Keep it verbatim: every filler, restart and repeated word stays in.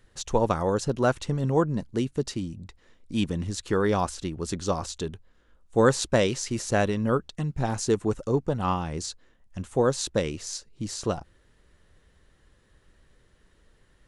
His twelve hours had left him inordinately fatigued. Even his curiosity was exhausted. For a space he sat inert and passive with open eyes, and for a space he slept.